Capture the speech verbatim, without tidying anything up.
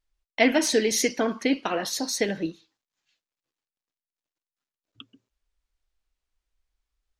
Elle va se laisser tenter par la sorcellerie.